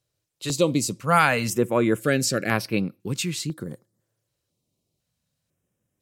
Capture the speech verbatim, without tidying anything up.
Just don't be surprised if all your friends start asking, what's your secret?